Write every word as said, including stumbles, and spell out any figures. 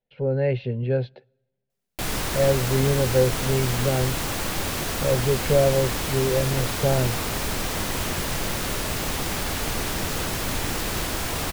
explanation, just as the universe needs none as it travels through endless time.